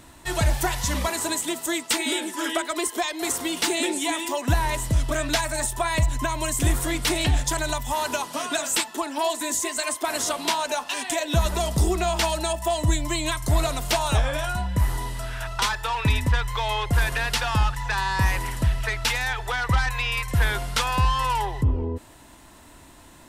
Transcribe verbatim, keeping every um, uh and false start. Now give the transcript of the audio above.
By the fraction, but it's on this live free team. Back on miss better miss me king. Yeah, I've told lies, but them lies I despise. Now I'm on this live free team. Tryna love harder, love sick, putting holes in shit like the Spanish Armada. Get low, don't call no hoe, no phone ring ring. I call on the father. I don't need to go to the dark side to get where I need to go.